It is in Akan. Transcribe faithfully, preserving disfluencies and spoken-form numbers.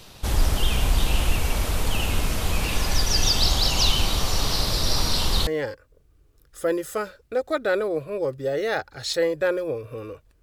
Fanifa na kodane wo ho wo biaye a ahyen dane wo ho no.